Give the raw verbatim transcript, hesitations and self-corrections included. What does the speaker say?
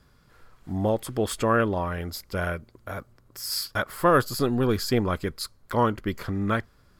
multiple storylines that at, at first doesn't really seem like it's going to be connected